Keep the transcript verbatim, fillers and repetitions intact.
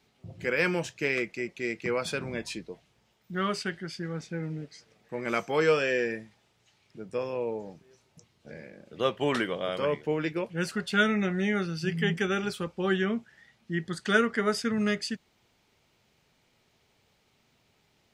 creemos que, que, que, que va a ser un éxito. Yo sé que sí va a ser un éxito. Con el apoyo de, de todo... Eh, de todo el público. De todo el público. Ya escucharon, amigos, así que hay que darle su apoyo. Y pues claro que va a ser un éxito.